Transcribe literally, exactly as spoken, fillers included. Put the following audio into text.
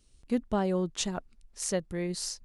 "Goodbye, old chap," said Bruce.